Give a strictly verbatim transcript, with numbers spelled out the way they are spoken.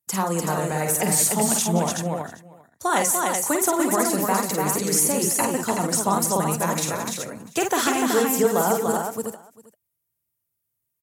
Tally leather bags, and so much more. Plus, Plus Quince only works with factories that use safe, ethical, and responsible manufacturing. Get the high-end goods you'll love with